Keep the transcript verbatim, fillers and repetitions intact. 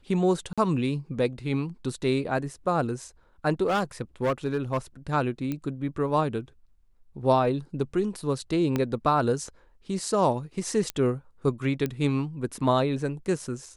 he most humbly begged him to stay at his palace and to accept what little hospitality could be provided. While the prince was staying at the palace, he saw his sister, who greeted him with smiles and kisses.